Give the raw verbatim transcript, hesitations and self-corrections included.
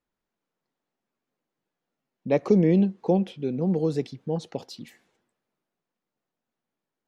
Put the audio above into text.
La commune compte de nombreux équipements sportifs.